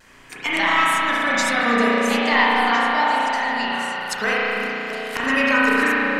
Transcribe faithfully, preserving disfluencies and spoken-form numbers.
And it lasts in the fridge several days. It does. It lasts about at least two weeks. It's great. And then we've got the